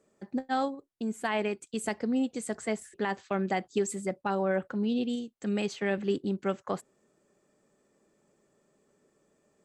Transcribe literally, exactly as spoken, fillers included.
Know inside it is a community success platform that uses the power of community to measurably improve customer